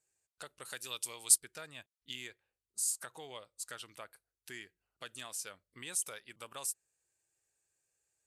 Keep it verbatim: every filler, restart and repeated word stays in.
Как проходило твое воспитание и с какого, скажем так, ты поднялся места и добрался